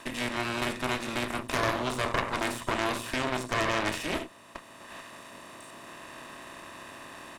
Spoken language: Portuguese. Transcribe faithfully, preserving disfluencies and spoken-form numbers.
de leitura de livro que ela usa para poder escolher os filmes que ela vai assistir?